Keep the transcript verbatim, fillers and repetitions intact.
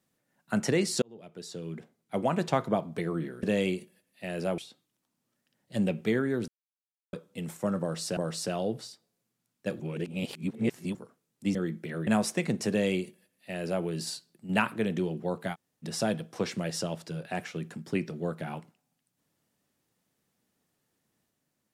On today's solo episode, I want to talk about barriers today as I was, and the barriers in front of our, ourselves that would you over these very barriers. And I was thinking today as I was not going to do a workout, decided to push myself to actually complete the workout.